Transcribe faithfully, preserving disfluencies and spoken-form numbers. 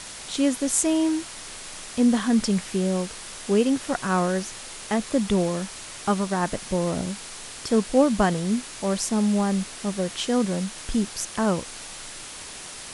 She is the same in the hunting field, waiting for hours at the door of a rabbit burrow, till poor Bunny or some one of her children peeps out.